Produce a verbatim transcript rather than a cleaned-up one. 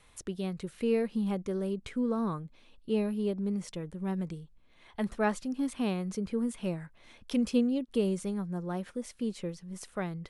began to fear he had delayed too long ere he administered the remedy, and thrusting his hands into his hair, continued gazing on the lifeless features of his friend